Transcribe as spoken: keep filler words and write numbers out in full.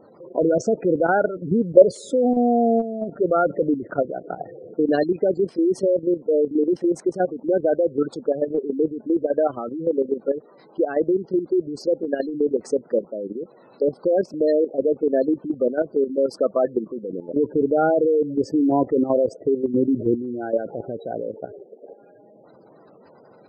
और वैसा किरदार भी बरसों के बाद कभी लिखा जाता है। तेनाली का जो फेस है वो मेरे फेस के साथ इतना ज़्यादा जुड़ चुका है, वो इमेज इतनी ज़्यादा हावी है लोगों पर कि आई डोंट थिंक कि दूसरा तेनाली लोग एक्सेप्ट कर पाएंगे। तो ऑफकोर्स मैं अगर तेनाली की बना तो मैं उसका पार्ट बिल्कुल बनूंगा। वो किरदार जिसमें नौ के नौ रस थे वो मेरी झोली में आ जाता था चार ऐसा।